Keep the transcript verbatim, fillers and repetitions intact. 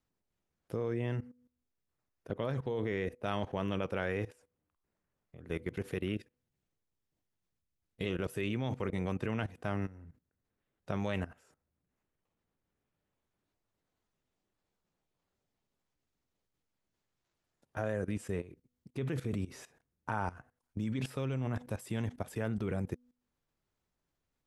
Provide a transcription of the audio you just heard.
¿Todo bien? ¿Te acuerdas del juego que estábamos jugando la otra vez? El de qué preferís. Eh, lo seguimos porque encontré unas que están tan buenas. A ver, dice, ¿qué preferís? A. Vivir solo en una estación espacial durante